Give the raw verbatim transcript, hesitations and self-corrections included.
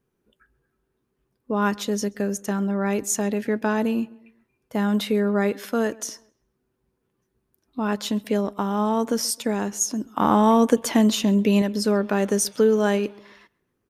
Watch as it goes down the right side of your body, down to your right foot. Watch and feel all the stress and all the tension being absorbed by this blue light